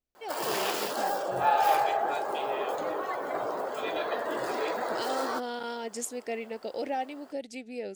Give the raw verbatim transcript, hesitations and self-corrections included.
हाँ, जिसमें करीना का और रानी मुखर्जी भी है